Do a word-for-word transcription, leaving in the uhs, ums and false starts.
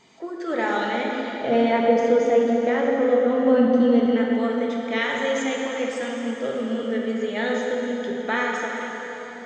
Cultural, né. Eh, a pessoa sair de casa, colocar um banquinho ali na porta de casa e sair conversando com todo mundo da vizinhança, todo mundo que passa.